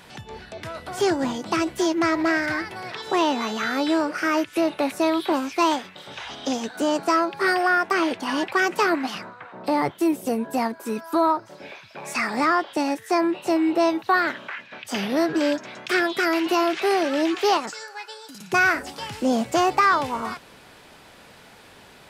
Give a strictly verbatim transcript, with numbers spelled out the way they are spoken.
这位当季妈妈为了要用孩子的生活费，已经将发拉带给观众们，要进行小直播。想了解详情变化，请务必看看这部影片。那你知道我